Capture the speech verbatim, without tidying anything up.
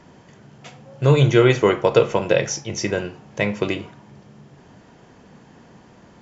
No injuries were reported from the incident thankfully